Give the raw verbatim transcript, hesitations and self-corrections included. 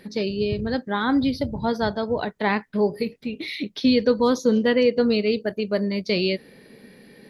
चाहिए, मतलब राम जी से बहुत ज्यादा वो अट्रैक्ट हो गई थी कि ये तो बहुत सुंदर है, ये तो मेरे ही पति बनने चाहिए।